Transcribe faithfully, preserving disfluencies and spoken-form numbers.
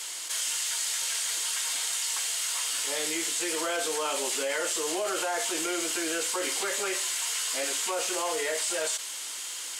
And you can see the resin levels there. So the water is actually moving through this pretty quickly, and it's flushing all the excess